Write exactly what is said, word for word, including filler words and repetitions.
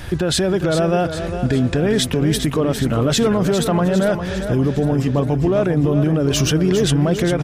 Sea declarada de interés turístico nacional. Así lo anunció esta mañana el Grupo Municipal Popular, en donde una de sus ediles, Maika García,